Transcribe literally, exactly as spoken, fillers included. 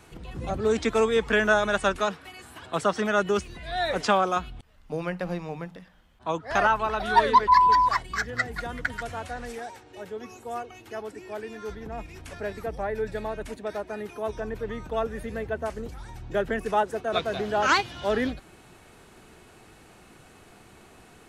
आप लोग ही चेक करो, ये फ्रेंड है मेरा सर्कल और सबसे मेरा दोस्त अच्छा वाला मोमेंट है भाई, मोमेंट है। और खराब वाला भी वही मुझे ना एग्जाम में कुछ बताता नहीं है, और जो भी कॉल क्या बोलते कॉलेज में जो भी ना प्रैक्टिकल फाइल उल जमा होता कुछ बताता नहीं, कॉल करने पे भी कॉल रिसीव नहीं करता, अपनी गर्लफ्रेंड से बात करता रहता दिन रात और रील